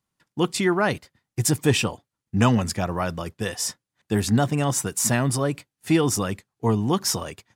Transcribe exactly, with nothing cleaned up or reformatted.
Look to your right. It's official. No one's got a ride like this. There's nothing else that sounds like, feels like, or looks like